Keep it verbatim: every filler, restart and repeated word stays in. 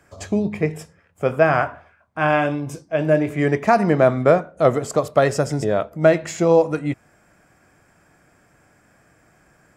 toolkit for that. And and then if you're an Academy member over at Scott Space Lessons, yeah. make sure that you